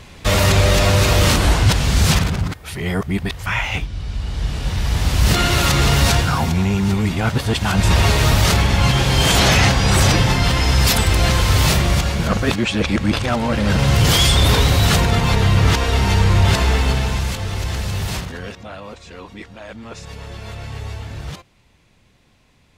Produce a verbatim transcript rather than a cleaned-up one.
Very bit fight. How many new yapısı nonsense? I bet you should keep reaching out more there. Here's my lecture, will be madness.